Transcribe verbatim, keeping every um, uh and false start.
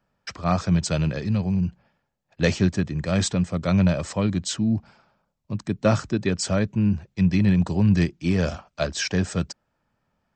sprach er mit seinen Erinnerungen, lächelte den Geistern vergangener Erfolge zu und gedachte der Zeiten, in denen im Grunde er als Stellvertreter